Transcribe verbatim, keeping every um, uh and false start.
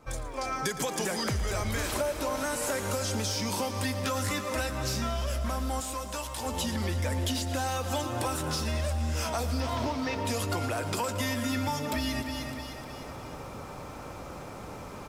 Des potes ont voulu me la mettre dans la sacoche, mais je suis rempli d'or et platine. Maman s'endort tranquille, méga quicheta avant de partir. Avenir prometteur comme la drogue et l'immobilier.